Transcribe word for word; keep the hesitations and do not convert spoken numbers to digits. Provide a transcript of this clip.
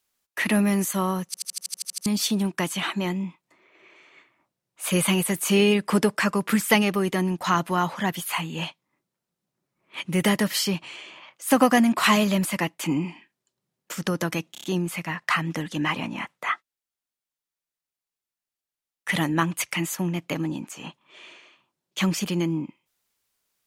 그러면서 신용까지 하면 세상에서 제일 고독하고 불쌍해 보이던 과부와 호라비 사이에 느닷없이 썩어가는 과일 냄새 같은 부도덕의 끼임새가 감돌기 마련이었다. 그런 망측한 속내 때문인지 경실이는